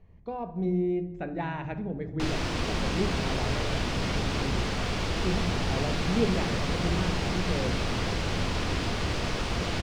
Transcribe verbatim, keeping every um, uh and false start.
ก็มีสัญญาครับที่ผมไปคุยกับลูกค้าเราคือเขาเราเรื่องใหญ่ไม่มากที่เจอ